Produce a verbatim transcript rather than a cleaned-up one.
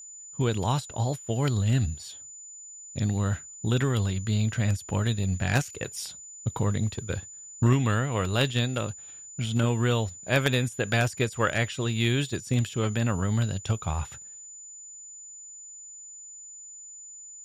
who had lost all four limbs and were literally being transported in baskets. According to the rumor or legend, uh, there's no real evidence that baskets were actually used. It seems to have been a rumor that took off.